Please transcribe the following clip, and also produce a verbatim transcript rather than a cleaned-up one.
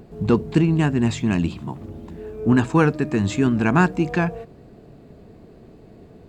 Doctrina de nacionalismo. Una fuerte tensión dramática